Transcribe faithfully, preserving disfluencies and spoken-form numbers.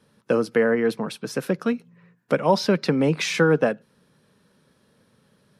those barriers more specifically, but also to make sure that